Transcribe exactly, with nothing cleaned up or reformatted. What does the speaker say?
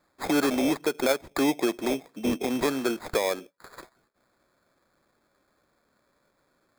If you release the clutch too quickly, the engine will stall.